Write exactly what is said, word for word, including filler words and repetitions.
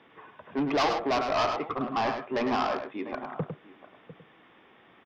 Sind laubblattartig und meist länger als diese.